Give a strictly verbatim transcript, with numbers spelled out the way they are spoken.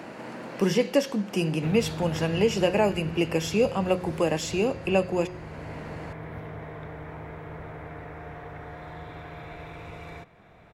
Projectes que obtinguin més punts en l'eix de grau d'implicació amb la cooperació i la cohesió.